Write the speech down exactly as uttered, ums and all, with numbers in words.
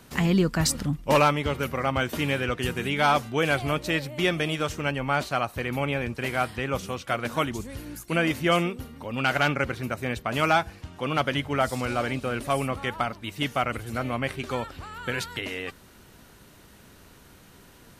a Helio Castro. Hola amigos del programa El Cine de lo que yo te diga, buenas noches, bienvenidos un año más a la ceremonia de entrega de los Oscars de Hollywood. Una edición con una gran representación española, con una película como El laberinto del fauno que participa representando a México, pero es que